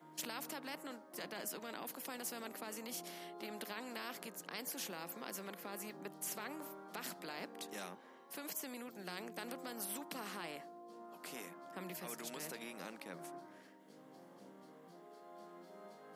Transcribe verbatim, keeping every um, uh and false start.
Schlaftabletten und da ist irgendwann aufgefallen, dass wenn man quasi nicht dem Drang nachgeht, einzuschlafen, also wenn man quasi mit Zwang wach bleibt, ja. fünfzehn Minuten lang, dann wird man super high. Okay. Haben die festgestellt. Aber du musst dagegen ankämpfen.